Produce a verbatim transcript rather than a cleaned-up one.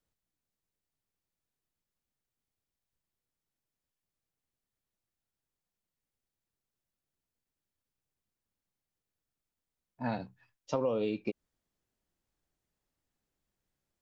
À, xong rồi